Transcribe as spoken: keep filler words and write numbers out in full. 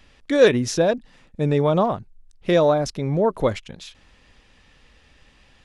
"Good," he said, and they went on, Hale asking more questions.